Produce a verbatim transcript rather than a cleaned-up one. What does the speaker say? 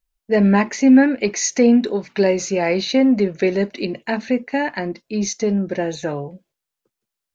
The maximum extent of glaciation developed in Africa and eastern Brazil.